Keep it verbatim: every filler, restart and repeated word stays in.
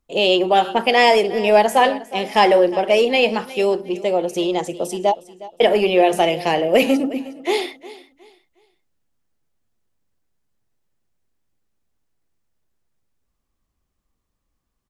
Eh, bueno, más que nada de Universal en Halloween, porque Disney es más cute, viste, golosinas y cositas, pero Universal en Halloween.